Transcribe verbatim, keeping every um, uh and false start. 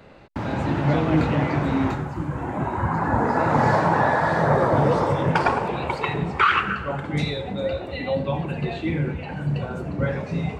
Grand Prix of uh, London this year, uh, relatively